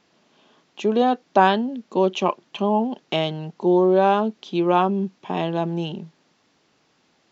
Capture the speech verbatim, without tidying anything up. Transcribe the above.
Julia Tan Goh Chok Tong and Gaurav Kripalani